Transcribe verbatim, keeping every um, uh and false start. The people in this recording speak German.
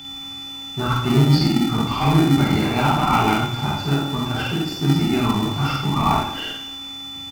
Nachdem sie die Kontrolle über ihr Erbe erlangt hatte, unterstützte sie ihre Mutter sporadisch.